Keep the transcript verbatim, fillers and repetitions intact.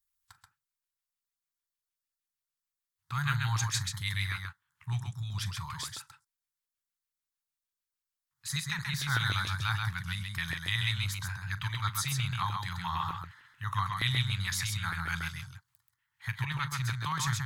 Toinen Mooseksen kirja, luku kuusitoista. Sitten israelilaiset lähtivät liikkeelle Eelistä ja tulivat Sinin autiomaahan, joka on Elimin ja Siinain välillä. He tulivat sinne toisen